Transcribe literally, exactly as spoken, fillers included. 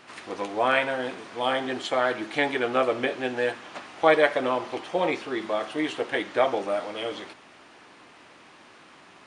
with a liner lined inside. You can get another mitten in there. Quite economical, twenty-three bucks. We used to pay double that when I was a kid.